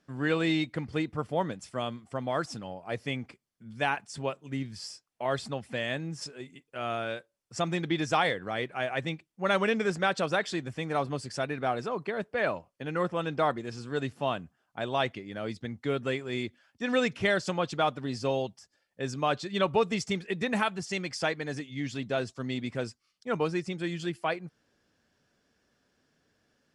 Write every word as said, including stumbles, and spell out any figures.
really complete performance from from Arsenal. I think that's what leaves Arsenal fans uh, something to be desired, right? I, I think when I went into this match, I was actually, the thing that I was most excited about is, oh, Gareth Bale in a North London derby. This is really fun. I like it. You know, he's been good lately. Didn't really care so much about the result as much. You know, both these teams, it didn't have the same excitement as it usually does for me because, you know, both of these teams are usually fighting